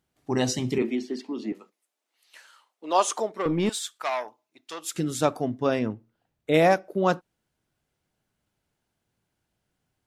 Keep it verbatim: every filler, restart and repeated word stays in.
por essa entrevista exclusiva. O nosso compromisso, Cal, e todos que nos acompanham, é com a